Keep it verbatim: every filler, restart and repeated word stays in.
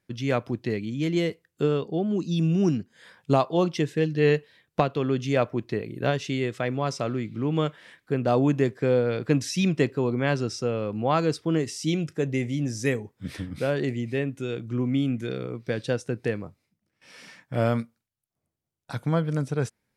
patologia puterii. El e uh, omul imun la orice fel de patologia puterii, da? Și e faimoasa lui glumă când aude că, când simte că urmează să moară, spune simt că devin zeu, da? Evident glumind pe această temă. Acum, bineînțeles,